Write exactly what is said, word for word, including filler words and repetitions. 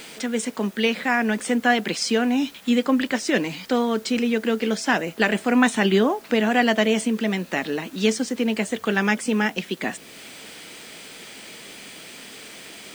Muchas veces compleja, no exenta de presiones y de complicaciones. Todo Chile yo creo que lo sabe. La reforma salió, pero ahora la tarea es implementarla y eso se tiene que hacer con la máxima eficacia.